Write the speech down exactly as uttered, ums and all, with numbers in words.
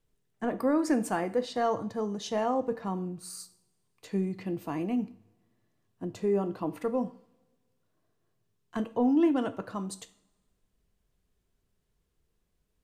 And it grows inside the shell until the shell becomes too confining and too uncomfortable. And only when it becomes too